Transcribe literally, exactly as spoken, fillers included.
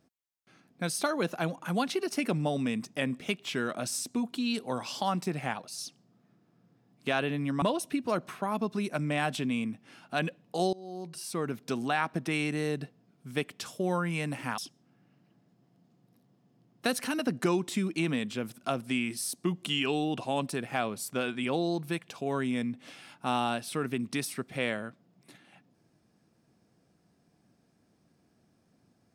Now, to start with, I, I want you to take a moment and picture a spooky or haunted house. Got it in your mind? Most people are probably imagining an old, sort of dilapidated Victorian house. That's kind of the go-to image of, of the spooky old haunted house, the, the old Victorian, uh, sort of in disrepair.